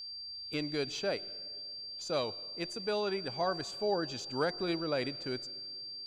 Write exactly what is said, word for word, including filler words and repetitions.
in good shape. So its ability to harvest forage is directly related to its